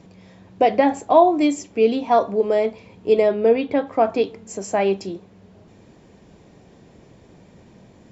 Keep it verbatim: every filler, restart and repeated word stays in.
but does all this really help women in a meritocratic society